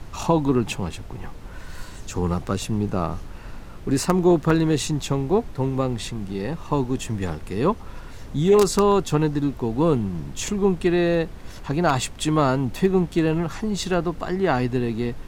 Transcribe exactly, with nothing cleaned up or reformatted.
허그를 청하셨군요. 좋은 아빠십니다. 우리 삼구오팔님의 신청곡 동방신기의 허그 준비할게요. 이어서 전해드릴 곡은 출근길에 하긴 아쉽지만 퇴근길에는 한시라도 빨리 아이들에게